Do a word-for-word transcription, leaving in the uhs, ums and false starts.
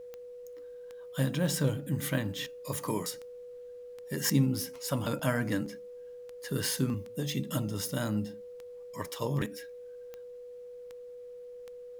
I address her in French, of course. It seems somehow arrogant to assume that she'd understand or tolerate